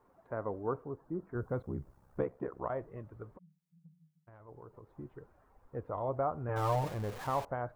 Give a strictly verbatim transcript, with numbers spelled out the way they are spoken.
to have a worthless future because we've baked it right into the book. Have a worthless future. It's all about now, and it's how fast